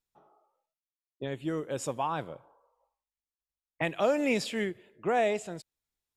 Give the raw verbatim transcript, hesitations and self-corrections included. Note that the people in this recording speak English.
You know, if you're a survivor. And only through grace and